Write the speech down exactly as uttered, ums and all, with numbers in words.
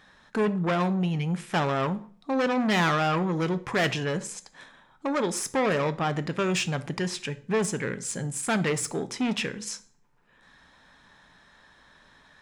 Good, well-meaning fellow, a little narrow, a little prejudiced, a little spoiled by the devotion of the district visitors and Sunday school teachers.